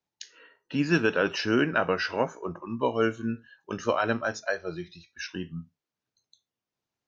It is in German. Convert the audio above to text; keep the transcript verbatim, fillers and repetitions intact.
Diese wird als schön, aber schroff und unbeholfen und vor allem als eifersüchtig beschrieben.